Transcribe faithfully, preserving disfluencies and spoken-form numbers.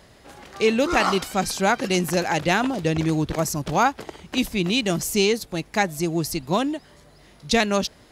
Et l'autre athlète fast track, Denzel Adam, dans le numéro trois cent trois, il finit dans seize virgule quatre zéro secondes. Janosch